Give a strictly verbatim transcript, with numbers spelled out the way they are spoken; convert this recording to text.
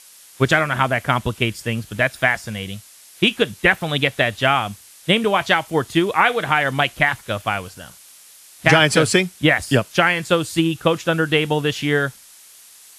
which I don't know how that complicates things, but that's fascinating. He could definitely get that job. Name to watch out for, too. I would hire Mike Kafka if I was them. Kafka, Giants O C? Yes. Yep. Giants O C, coached under Dable this year.